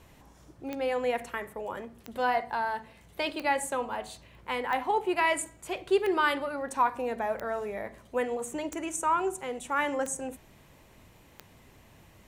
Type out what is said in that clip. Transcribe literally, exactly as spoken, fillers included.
We may only have time for one, but uh, thank you guys so much. And I hope you guys t keep in mind what we were talking about earlier when listening to these songs, and try and listen